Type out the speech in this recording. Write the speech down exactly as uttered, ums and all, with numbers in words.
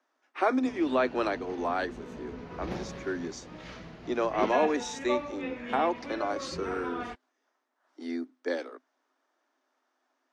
How many of you like when I go live with you? I'm just curious. You know, I'm always thinking, how can I serve you better?